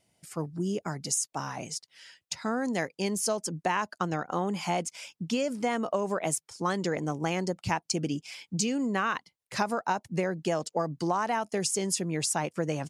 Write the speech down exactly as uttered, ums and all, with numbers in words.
for we are despised. Turn their insults back on their own heads. Give them over as plunder in the land of captivity. Do not cover up their guilt or blot out their sins from your sight, for they have